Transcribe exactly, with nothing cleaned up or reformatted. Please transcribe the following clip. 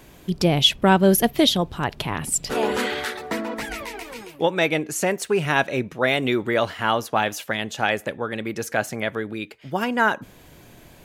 Dish, Bravo's official podcast. Well, Megan, since we have a brand new Real Housewives franchise that we're going to be discussing every week, why not